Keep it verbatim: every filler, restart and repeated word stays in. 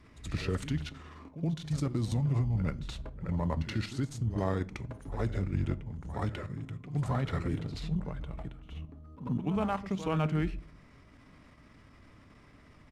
beschäftigt. Und dieser besondere Moment, wenn man am Tisch sitzen bleibt und weiterredet und weiterredet und weiterredet und weiterredet. Und unser Nachtisch soll natürlich